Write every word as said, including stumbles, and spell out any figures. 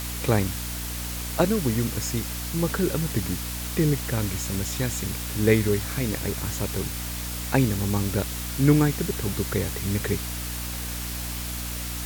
Client: "ꯑꯅꯧꯕ ꯌꯨꯝ ꯑꯁꯤ ꯃꯈꯜ ꯑꯃꯠꯇꯒꯤ ꯇꯤꯜ-ꯀꯥꯡꯒꯤ ꯁꯃꯁ꯭ꯌꯥꯁꯤꯡ ꯂꯩꯔꯣꯏ ꯍꯥꯏꯅ ꯑꯩ ꯑꯥꯁꯥ ꯇꯧꯏ꯫ ꯑꯩꯅ ꯃꯃꯥꯡꯗ ꯅꯨꯡꯉꯥꯏꯇꯕ ꯊꯧꯗꯣꯛ ꯀꯌꯥ ꯊꯦꯡꯅꯈ꯭ꯔꯦ꯫"